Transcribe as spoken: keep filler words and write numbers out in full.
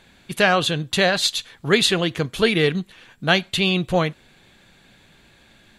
thousand tests recently completed, nineteen point